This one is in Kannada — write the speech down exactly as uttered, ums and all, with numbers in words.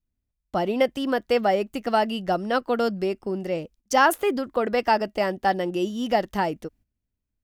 ಪರಿಣತಿ ಮತ್ತೆ ವೈಯಕ್ತಿಕವಾಗಿ ಗಮನ ಕೊಡೋದ್ ಬೇಕೂಂದ್ರೆ ಜಾಸ್ತಿ ದುಡ್ಡ್ ಕೊಡ್ಬೇಕಾಗತ್ತೆ ಅಂತ ನಂಗೆ ಈಗ್ ಅರ್ಥ ಆಯ್ತು.